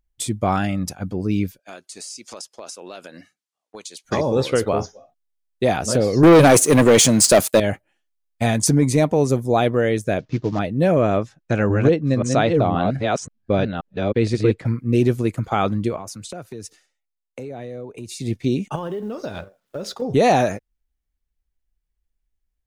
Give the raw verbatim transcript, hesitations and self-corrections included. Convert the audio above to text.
to bind, I believe, uh, to C plus plus eleven, which is pretty oh, cool that's very as well. Cool. Yeah, nice. So really nice integration stuff there. And some examples of libraries that people might know of that are written in Python, yes, but no, no, basically com- natively compiled and do awesome stuff is A I O H T T P. Oh, I didn't know that. That's cool. Yeah.